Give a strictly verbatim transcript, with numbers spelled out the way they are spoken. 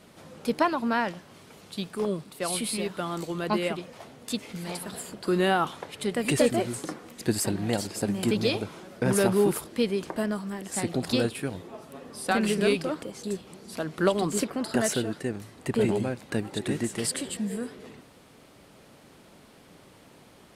T'es pas normal. Petit con, te faire enculer par un dromadaire. Enculé. Petite merde. Faire foutre. Connard. Je te t'as vu ta tête? Espèce de sale merde, de sale gay de merde. Ou la gaufre. Pédé. Pas normal. C'est contre nature. Sale gay. Sale plante. C'est contre nature. Personne ne t'aime. T'es pas normal. T'as vu ta tête? Qu'est-ce que tu me veux?